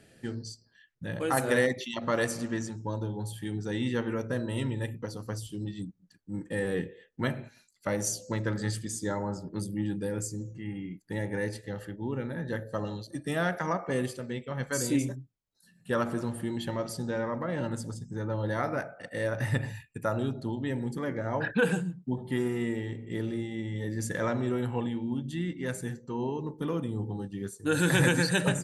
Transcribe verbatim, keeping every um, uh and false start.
filmes, né? Pois A é. Gretchen aparece de vez em quando em alguns filmes aí, já virou até meme, né? Que o pessoal faz filme de, é, como é? Faz com a inteligência artificial uns, uns vídeos dela, assim, que tem a Gretchen, que é uma figura, né? Já que falamos. E tem a Carla Perez também, que é uma referência, Sim. que ela fez um filme chamado Cinderela Baiana. Se você quiser dar uma olhada, é, tá no YouTube, é muito legal, porque ele, ela mirou em Hollywood e acertou no pelourinho, como eu digo assim.